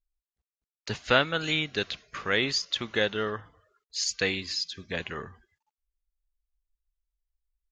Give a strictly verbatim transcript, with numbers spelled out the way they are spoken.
The family that prays together stays together.